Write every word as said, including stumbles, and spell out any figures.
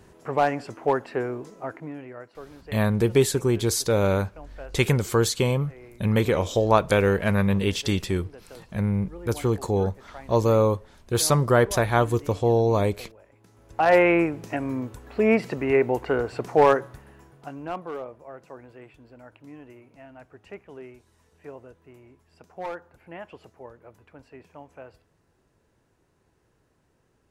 providing support to our community arts organization. And they basically just uh, taken the first game and make it a whole lot better, and then in H D too. And that's really cool. Although there's some gripes I have with the whole, like... I am pleased to be able to support a number of arts organizations in our community, and I particularly feel that the support, the financial support of the Twin Cities Film Fest